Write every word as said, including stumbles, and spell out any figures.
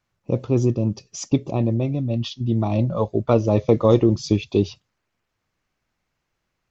Herr Präsident! Es gibt eine Menge Menschen, die meinen, Europa sei vergeudungssüchtig.